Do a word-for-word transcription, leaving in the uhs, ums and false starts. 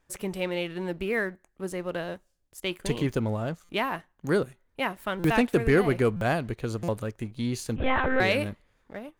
contaminated, and the beer was able to stay clean. To keep them alive? Yeah. Really? Yeah, fun fact. You would think the beer the would go bad because of all like the yeast and yeah, right? In it. Right?